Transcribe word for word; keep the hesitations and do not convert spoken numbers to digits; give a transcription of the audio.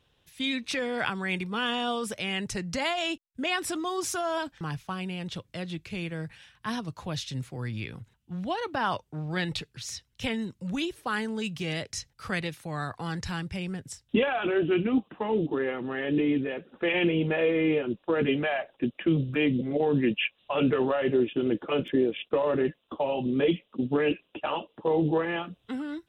Future. I'm Randy Miles, and today, Mansa Musa, my financial educator, I have a question for you. What about renters? Can we finally get credit for our on-time payments? Yeah, there's a new program, Randy, that Fannie Mae and Freddie Mac, the two big mortgage underwriters in the country, have started called Make Rent Count program. Mm-hmm.